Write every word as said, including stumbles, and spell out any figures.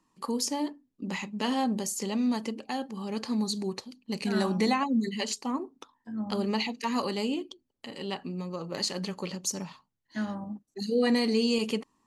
كوسة بحبها بس لما تبقى بهاراتها مظبوطة، لكن لو اه. دلعة وملهاش طعم او اه. الملح بتاعها قليل، آه، لا ما ببقاش قادرة اكلها بصراحة. اه. هو انا ليا كده